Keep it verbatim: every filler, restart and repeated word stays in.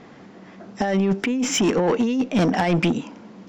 L U P, C O E and I B.